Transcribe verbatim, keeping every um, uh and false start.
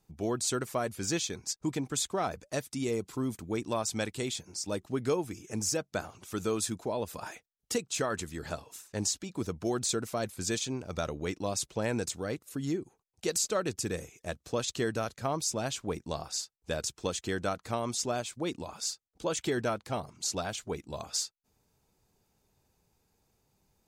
board-certified physicians who can prescribe F D A-approved weight loss medications like Wegovy and Zepbound for those who qualify. Take charge of your health and speak with a board-certified physician about a weight loss plan that's right for you. Get started today at plushcare.com slash weight loss. That's plushcare.com slash weight loss. plushcare.com slash weight loss.